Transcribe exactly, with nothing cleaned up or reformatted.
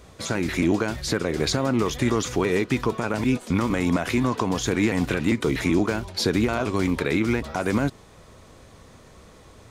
Sai Hyuga, se regresaban los tiros, fue épico para mí, no me imagino cómo sería entre Jito y Hyuga, sería algo increíble, además